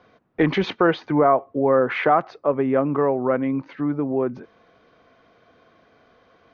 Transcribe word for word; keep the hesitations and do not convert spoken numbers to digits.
Interspersed throughout were shots of a young girl running through the woods.